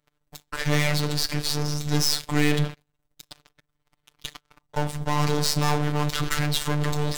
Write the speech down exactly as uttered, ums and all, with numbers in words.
created gives us this grid of models. Now we want to transform the whole